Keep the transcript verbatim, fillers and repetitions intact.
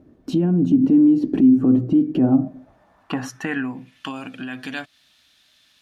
Tiam ĝi temis pri fortika kastelo por la grafo.